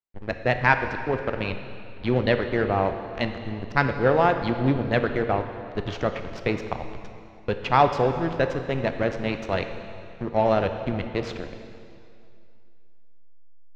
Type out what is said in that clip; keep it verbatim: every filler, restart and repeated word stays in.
That that happens, of course, but I mean, you will never hear about, and in the time that we're alive, you, we will never hear about the destruction of space colonies. But child soldiers, that's a thing that resonates like through all out of human history.